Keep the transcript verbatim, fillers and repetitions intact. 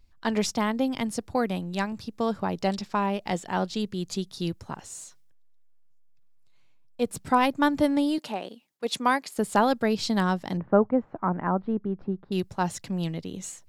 understanding and supporting young people who identify as L G B T Q plus. It's Pride Month in the U K, which marks the celebration of and focus on L G B T Q plus communities.